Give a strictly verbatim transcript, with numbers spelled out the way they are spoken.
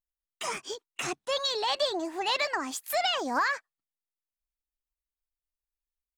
か、勝手にレディーに触れるのは失礼よ。